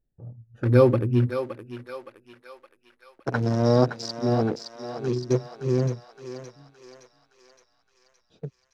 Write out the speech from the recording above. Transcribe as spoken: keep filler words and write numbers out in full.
فجاوب أكيد. جاوب أكيد. جاوب أكيد. جاوب أكيد. جاوب أكيد. آه اسمه إيه ده؟ إيه؟